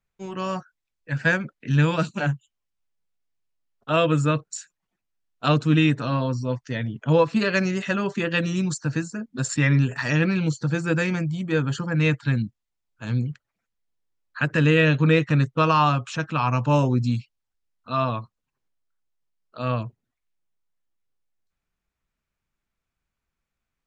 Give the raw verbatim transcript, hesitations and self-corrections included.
كورة. يا فاهم اللي هو اه بالظبط. اوت وليت، اه بالظبط. يعني هو في اغاني ليه حلوه وفي اغاني ليه مستفزه، بس يعني الاغاني المستفزه دايما دي ب- بشوفها ان هي ترند. فاهمني؟ حتى اللي هي اغنيه كانت طالعه بشكل عرباوي دي. اه. اه.